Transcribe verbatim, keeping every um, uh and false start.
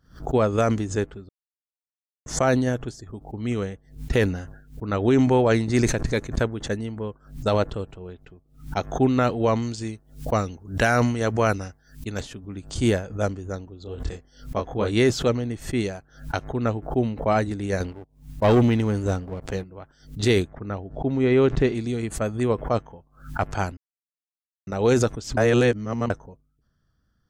kwa dhambi zetu. Fanya tusihukumiwe tena. Kuna wimbo wa Injili katika kitabu cha nyimbo za watoto wetu. Hakuna uamuzi kwangu, damu ya Bwana inashughulikia dhambi zangu zote. Kwa kuwa Yesu amenifia, hakuna hukumu kwa ajili yangu. Waumini wenzangu wapendwa, je, kuna hukumu yoyote iliyohifadhiwa kwako? Hapana. Naweza kusimama mama yako